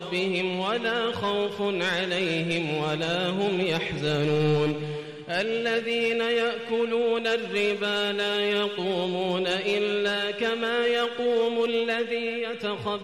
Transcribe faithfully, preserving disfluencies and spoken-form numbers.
بهم ولا خوف عليهم ولا هم يحزنون الذين يأكلون الربا لا يقومون إلا كما يقوم الذي يتخبطه